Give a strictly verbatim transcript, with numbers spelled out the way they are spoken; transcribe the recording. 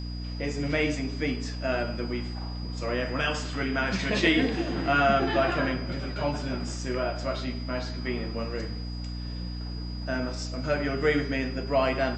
is an amazing feat um, that we've, sorry, everyone else has really managed to achieve um, by coming from continents to, uh, to actually manage to convene in one room. Um, I hope you'll agree with me that the bride and